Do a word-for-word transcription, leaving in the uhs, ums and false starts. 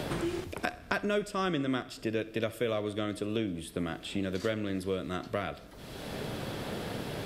At, at no time in the match did I, did I feel I was going to lose the match. You know, the Gremlins weren't that bad.